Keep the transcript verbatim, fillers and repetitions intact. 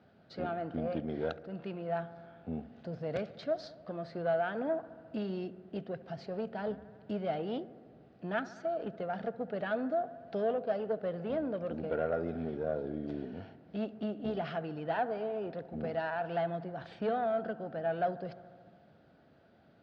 Exclusivamente tu intimidad, tu, intimidad, mm. tus derechos como ciudadano y, y tu espacio vital. Y de ahí nace y te vas recuperando todo lo que ha ido perdiendo. Porque recuperar la dignidad de vivir, ¿no? Y, y, y las habilidades, y recuperar mm. la motivación, recuperar la autoestima.